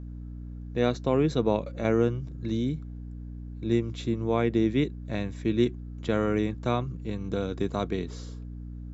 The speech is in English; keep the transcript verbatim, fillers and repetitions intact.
there are stories about Aaron Lee Lim Chee Wai David and Philip Jeyaretnam in the database